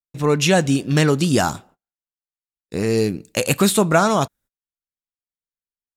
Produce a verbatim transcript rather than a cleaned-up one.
tipologia di melodia. Eh, e, e questo brano